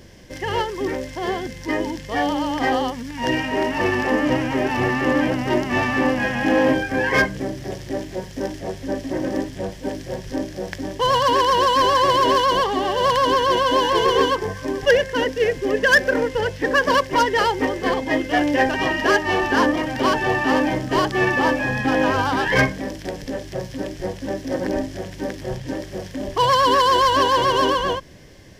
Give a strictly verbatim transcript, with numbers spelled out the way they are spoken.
Выходи гулять, дружочек, на поляну, на лужочек, туда-туда-туда-туда-туда-туда-туда.